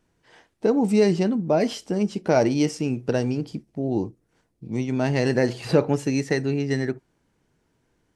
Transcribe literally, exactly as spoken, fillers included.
Estamos viajando bastante, cara. E assim, pra mim que, pô, vim de uma realidade que só consegui sair do Rio de Janeiro